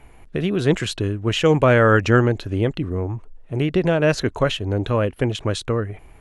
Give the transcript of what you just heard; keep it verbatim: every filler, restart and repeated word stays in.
That he was interested was shown by our adjournment to the empty room, and he did not ask a question until I had finished my story.